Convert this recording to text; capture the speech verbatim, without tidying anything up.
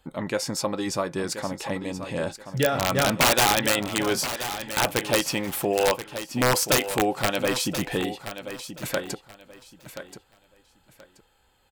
I'm guessing some of these ideas kind of came in here. Yeah, um, yeah. And by that I mean he was advocating for more stateful kind of H T T P effective.